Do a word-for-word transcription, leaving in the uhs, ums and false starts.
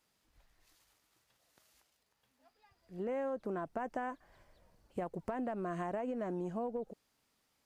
Leo tunapata ya kupanda maharagi na mihogo.